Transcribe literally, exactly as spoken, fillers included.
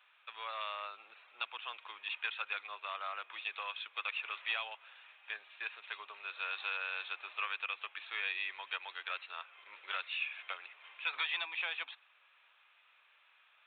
To była na początku gdzieś pierwsza diagnoza, ale, ale później to szybko tak się rozwijało, więc jestem z tego dumny, że, że, że to zdrowie teraz dopisuję i mogę, mogę grać, na, grać w pełni. Przez godzinę musiałeś obs-